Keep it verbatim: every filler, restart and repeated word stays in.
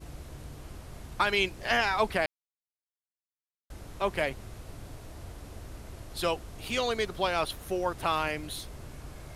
I mean, eh, okay. Okay. So he only made the playoffs four times.